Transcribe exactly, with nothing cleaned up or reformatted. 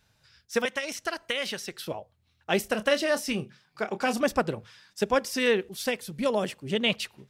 Você vai ter a estratégia sexual. A estratégia é assim, o caso mais padrão. Você pode ser o sexo biológico, genético.